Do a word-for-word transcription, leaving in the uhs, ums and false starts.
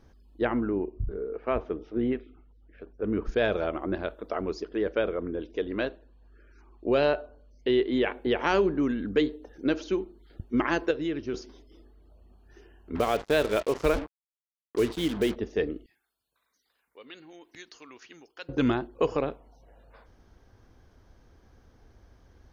يعملوا فاصل صغير يسموه فارغة، معناها قطعة موسيقية فارغة من الكلمات، ويعاودوا البيت نفسه مع تغيير جزئي، بعد فارغة أخرى ويجي البيت الثاني، ومنه يدخل في مقدمة أخرى